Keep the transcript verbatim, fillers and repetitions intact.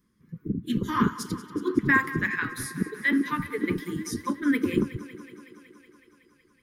He paused, looked back at the house, but then pocketed the keys, opened the gate.